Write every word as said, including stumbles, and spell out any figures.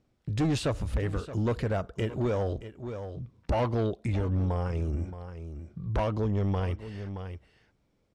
Do yourself a favor, yourself look it up. It will, it will boggle your mind. Boggle your mind. Boggle your mind.